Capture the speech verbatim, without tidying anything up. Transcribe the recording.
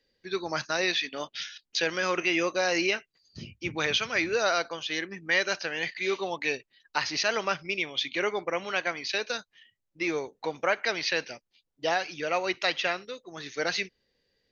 compito con más nadie, sino ser mejor que yo cada día. Y pues eso me ayuda a conseguir mis metas. También escribo como que así sea lo más mínimo. Si quiero comprarme una camiseta, digo, comprar camiseta. Ya, y yo la voy tachando como si fuera así.